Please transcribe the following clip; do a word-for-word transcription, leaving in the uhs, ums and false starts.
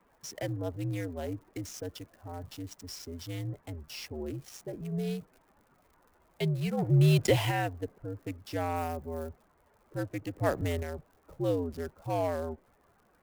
and loving your life is such a conscious decision and choice that you make. And you don't need to have the perfect job or perfect apartment or clothes or car or